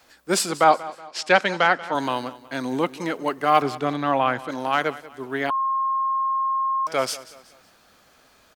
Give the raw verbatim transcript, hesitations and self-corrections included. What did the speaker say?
This is about stepping back for a moment and looking at what God has done in our life in light of the reality of us